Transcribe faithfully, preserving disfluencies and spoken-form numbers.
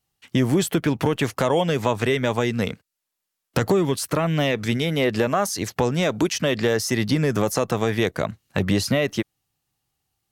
и выступил против короны во время войны. Такое вот странное обвинение для нас и вполне обычное для середины двадцатого века, объясняет